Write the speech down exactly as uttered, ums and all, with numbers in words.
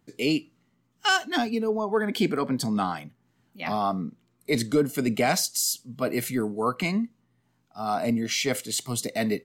eight. Uh, no, you know what? We're going to keep it open until nine. Yeah. Um, it's good for the guests, but if you're working uh, and your shift is supposed to end at